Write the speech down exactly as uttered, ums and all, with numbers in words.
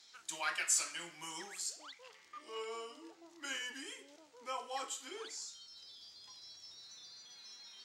Do I get some new moves? Uh, maybe. Now watch this.